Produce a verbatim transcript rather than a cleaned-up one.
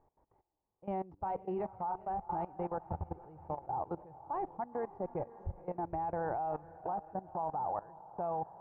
And by eight o'clock last night, they were completely sold out. Lucas, five hundred tickets in a matter of less than twelve hours. So